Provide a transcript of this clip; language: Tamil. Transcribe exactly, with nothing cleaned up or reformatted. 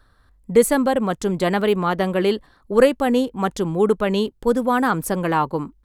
டிசம்பர் மற்றும் ஜனவரி மாதங்களில் உறைபனி மற்றும் மூடுபனி பொதுவான அம்சங்களாகும்.